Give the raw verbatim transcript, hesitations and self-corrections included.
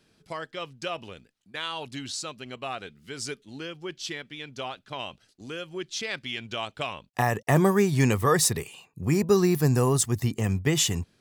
Park of Dublin. Now do something about it. Visit live with champion dot com. live with champion dot com. At Emory University, we believe in those with the ambition